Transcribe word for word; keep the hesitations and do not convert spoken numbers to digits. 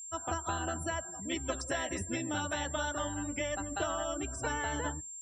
Auf der anderen Seite, mittags Zeit ist nimmer weit, warum geht denn da nix weiter?